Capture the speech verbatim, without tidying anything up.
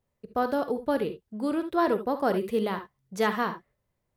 ବିପଦ ଉପରେ ଗୁରୁତ୍ୱାରୋପ କରିଥିଲା, ଯାହା